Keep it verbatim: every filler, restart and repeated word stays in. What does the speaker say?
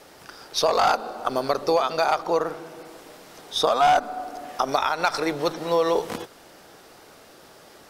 Sholat sama mertua enggak akur, sholat sama anak ribut melulu,